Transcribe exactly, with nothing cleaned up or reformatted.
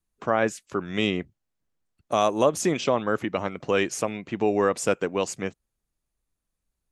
surprise for me. Uh, love seeing Sean Murphy behind the plate. Some people were upset that Will Smith